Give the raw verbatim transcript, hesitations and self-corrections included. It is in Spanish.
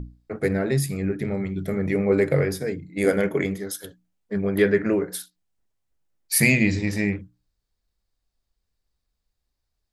los penales y en el último minuto metió un gol de cabeza y, y ganó el Corinthians el, el Mundial de Clubes. Sí, sí, sí.